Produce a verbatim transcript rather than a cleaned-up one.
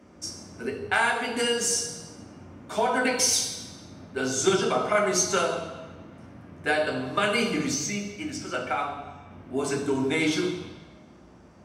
The evidence contradicts the assertion by Prime Minister that the money he received in his first account was a donation